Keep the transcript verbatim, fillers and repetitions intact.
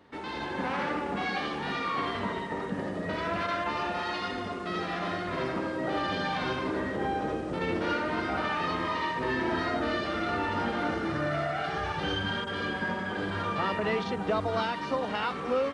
Combination double axle, half loop.